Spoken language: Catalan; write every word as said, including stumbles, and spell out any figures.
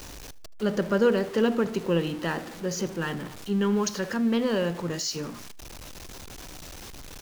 La tapadora té la particularitat de ser plana i no mostra cap mena de decoració.